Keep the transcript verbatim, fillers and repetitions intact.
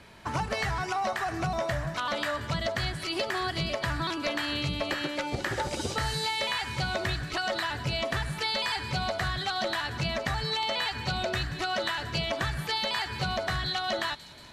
हरियालो बनो आयो परदेसी मोरे आंगणे बोले तो मिठो लागे हंसे तो बालो लागे बोले तो मिठो लागे हंसे तो बालो लागे।